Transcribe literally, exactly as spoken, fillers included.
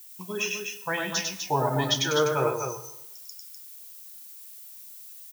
English, French, or a mixture of both.